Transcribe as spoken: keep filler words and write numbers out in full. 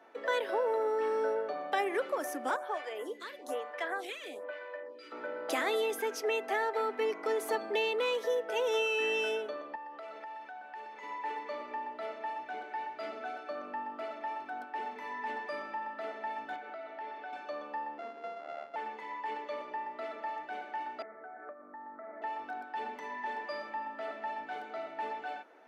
पर हूँ, पर रुको सुबह हो गई और गेंद कहाँ है? क्या ये सच में था? वो बिल्कुल सपने नहीं थे।